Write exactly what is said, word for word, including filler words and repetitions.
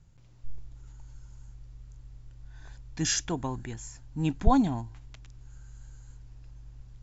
ты что балбес не понял